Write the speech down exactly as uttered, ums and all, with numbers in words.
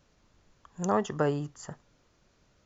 ночь боится